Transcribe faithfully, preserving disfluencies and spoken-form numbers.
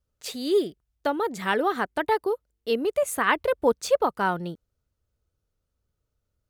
ଛି! ତମ ଝାଳୁଆ ହାତଟାକୁ ଏମିତି ସାର୍ଟରେ ପୋଛି ପକାଅନି ।